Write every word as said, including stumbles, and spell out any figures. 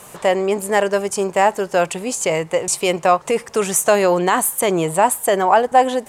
Ten Międzynarodowy Dzień Teatru to oczywiście święto tych, którzy stoją na scenie, za sceną, ale także